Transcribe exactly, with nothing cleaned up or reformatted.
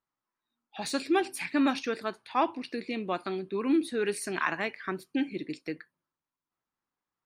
Хосолмол цахим орчуулгад тоо бүртгэлийн болон дүрэм суурилсан аргыг хамтад нь хэрэглэдэг.